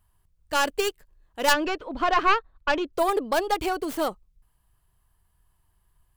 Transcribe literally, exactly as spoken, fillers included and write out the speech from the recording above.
कार्तिक! रांगेत उभा राहा आणि तोंड बंद ठेव तुझं.